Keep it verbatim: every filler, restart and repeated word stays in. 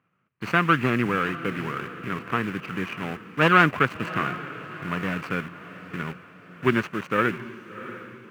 December, January, February, you know, kind of the traditional, right around Christmas time. And my dad said, you know, when this first started,